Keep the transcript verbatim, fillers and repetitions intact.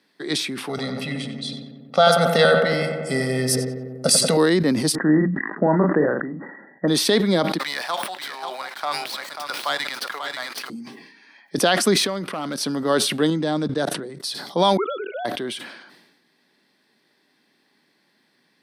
issue for the infusions. Plasma therapy is a storied and historied form of therapy and is shaping up to be a helpful tool when it comes to the fight against COVID nineteen. It's actually showing promise in regards to bringing down the death rates, along with other factors